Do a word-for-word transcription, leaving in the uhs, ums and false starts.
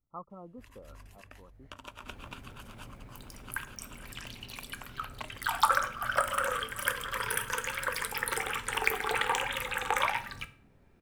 How can I get there? asked Dorothy.